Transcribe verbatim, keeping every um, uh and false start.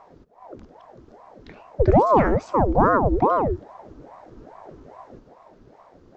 Друзья, сегодня, блин.